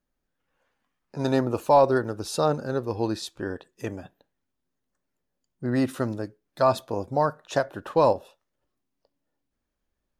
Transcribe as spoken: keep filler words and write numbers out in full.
In the name of the Father, and of the Son, and of the Holy Spirit. Amen. We read from the Gospel of Mark, chapter twelve.